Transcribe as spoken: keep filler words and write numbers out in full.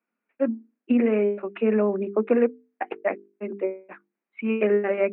y le dijo que lo único que le parecía, si él había